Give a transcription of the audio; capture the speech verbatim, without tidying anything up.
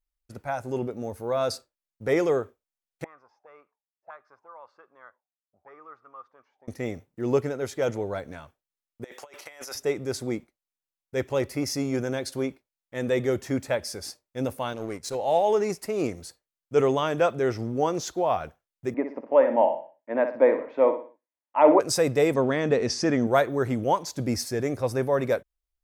the path a little bit more for us. Baylor, Kansas State, Texas, they're all sitting there. Baylor's the most interesting team. You're looking at their schedule right now. They play Kansas State this week. They play T C U the next week, and they go to Texas in the final week. So all of these teams that are lined up, there's one squad that gets to play them all, and that's Baylor. So I wouldn't say Dave Aranda is sitting right where he wants to be sitting because they've already got